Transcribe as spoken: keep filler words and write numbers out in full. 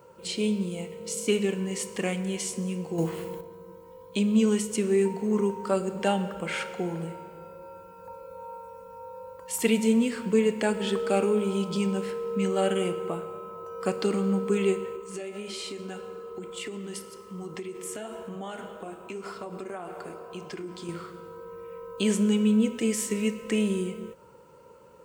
Учение в северной стране снегов, и милостивые гуру, как дампа школы. Среди них были также король егинов Миларепа, которому были завещена ученость мудреца Марпа Илхабрака и других, и знаменитые святые